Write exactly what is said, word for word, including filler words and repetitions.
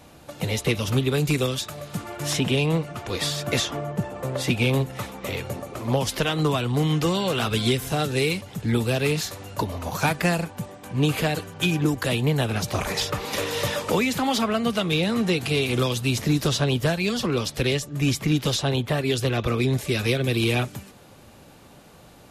En este dos mil veintidós siguen, pues eso, siguen eh, mostrando al mundo la belleza de lugares como Mojácar, Níjar y Lucainena de las Torres. Hoy estamos hablando también de que los distritos sanitarios, los tres distritos sanitarios de la provincia de Almería,